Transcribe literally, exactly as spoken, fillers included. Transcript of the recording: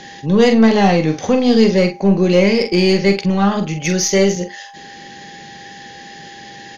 Noël Mala est le premier évêque congolais et évêque noir du diocèse